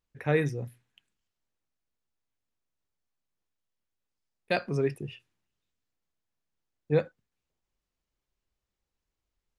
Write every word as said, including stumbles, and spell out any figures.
Kaiser. Ja, das ist richtig. Ja,